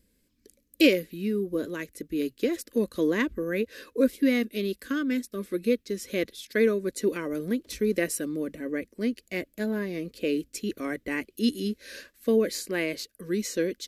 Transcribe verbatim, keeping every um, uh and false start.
If you would like to be a guest or collaborate, or if you have any comments, don't forget, just head straight over to our link tree. That's a more direct link at linktr.ee forward slash research